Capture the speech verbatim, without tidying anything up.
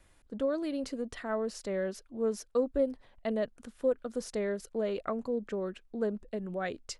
The door leading to the tower stairs was open, and at the foot of the stairs lay Uncle George, limp and white.